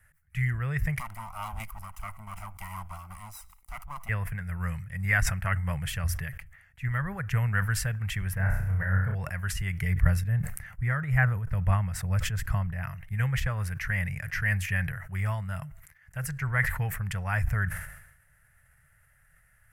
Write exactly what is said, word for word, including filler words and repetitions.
Do you really think... Uh, week without talking about how gay Obama is? Talk about the elephant in the room. And yes, I'm talking about Michelle's dick. Do you remember what Joan Rivers said when she was asked if America will ever see a gay president? We already have it with Obama, so let's just calm down. You know Michelle is a tranny, a transgender. We all know. That's a direct quote from July third.